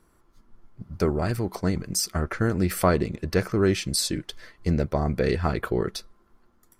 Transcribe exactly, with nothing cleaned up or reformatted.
The rival claimants are currently fighting a declaration suit in the Bombay High Court.